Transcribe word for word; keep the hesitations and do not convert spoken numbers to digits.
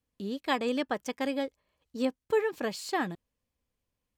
ഈ കടയിലെ പച്ചക്കറികൾ എപ്പഴും ഫ്രഷ് ആണ്.